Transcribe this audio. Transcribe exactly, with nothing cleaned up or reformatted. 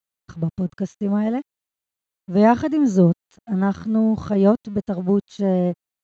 בפודקאסטים האלה. ויחד עם זאת, אנחנו חיות בתרבות